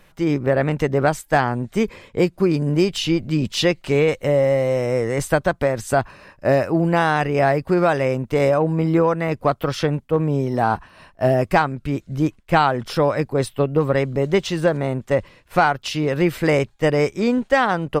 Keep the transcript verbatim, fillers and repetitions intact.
veramente devastanti, e quindi ci dice che eh, è stata persa eh, un'area equivalente a un milione e quattrocentomila eh, campi di calcio, e questo dovrebbe decisamente farci riflettere. Intanto